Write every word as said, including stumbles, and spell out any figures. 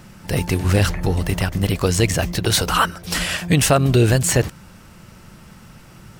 a été ouverte pour déterminer les causes exactes de ce drame. Une femme de vingt-sept